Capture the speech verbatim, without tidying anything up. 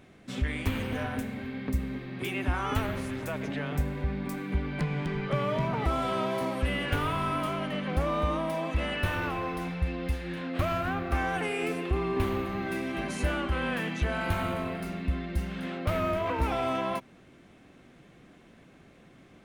Street light, beating hearts like a drum.